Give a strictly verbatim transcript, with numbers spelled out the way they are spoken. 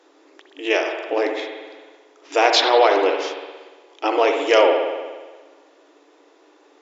Yeah, like, that's how I live. I'm like, yo,